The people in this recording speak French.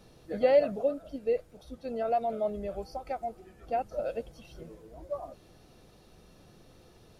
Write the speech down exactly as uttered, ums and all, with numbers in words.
Yaël Braun-Pivet, pour soutenir l'amendement numéro cent quarante-quatre rectifié.